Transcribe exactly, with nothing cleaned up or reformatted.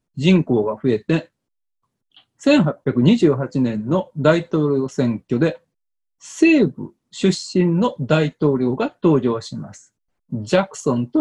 人口が増えて、せんはっぴゃくにじゅうはちねんの大統領選挙で西部出身の大統領が登場します。ジャクソンと